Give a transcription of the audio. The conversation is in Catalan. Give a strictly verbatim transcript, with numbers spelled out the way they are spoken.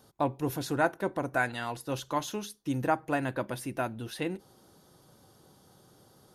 El professorat que pertanya als dos cossos tindrà plena capacitat docent